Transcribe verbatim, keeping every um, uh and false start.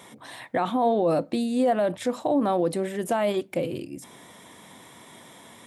然后我毕业了之后呢，我就是在给